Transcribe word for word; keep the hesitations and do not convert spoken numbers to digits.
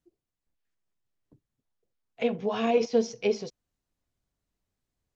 Eh, guau, eso es, eso es